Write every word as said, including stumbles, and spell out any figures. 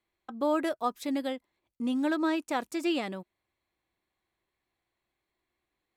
Board ഓപ്ഷനുകൾ നിങ്ങളുമായി ചർച്ച ചെയ്യാനോ?